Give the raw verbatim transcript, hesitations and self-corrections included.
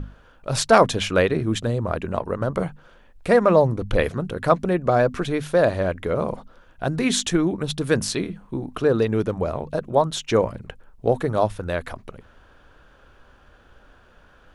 A stoutish lady, whose name I do not remember, came along the pavement, accompanied by a pretty fair-haired girl, and these two, Mister Vincey, who clearly knew them well, at once joined, walking off in their company.